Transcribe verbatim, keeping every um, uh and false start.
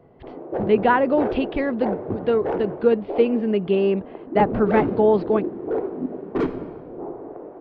They gotta go take care of the, the, the good things in the game that prevent goals going...